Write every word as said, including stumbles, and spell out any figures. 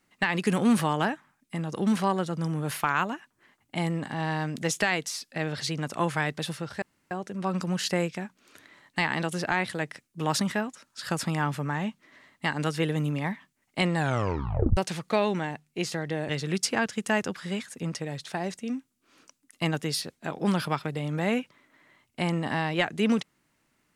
Nou, en die kunnen omvallen. En dat omvallen, dat noemen we falen. En uh, destijds hebben we gezien dat de overheid best wel veel geld in banken moest steken. Nou ja, en dat is eigenlijk belastinggeld. Dat is geld van jou en van mij. Ja, en dat willen we niet meer. En uh, dat te voorkomen is er de resolutieautoriteit opgericht in twintig vijftien. En dat is uh, ondergebracht bij D N B. En uh, ja, die moet